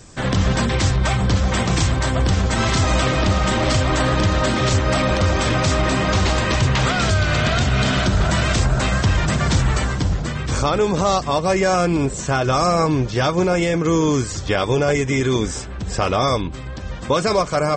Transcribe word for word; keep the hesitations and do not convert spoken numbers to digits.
خانوم ها آقایان سلام، جوانای امروز جوانای دیروز سلام. بازم آخر